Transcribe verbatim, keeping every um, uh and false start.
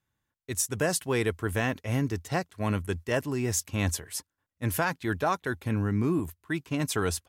It's the best way to prevent and detect one of the deadliest cancers. In fact, your doctor can remove precancerous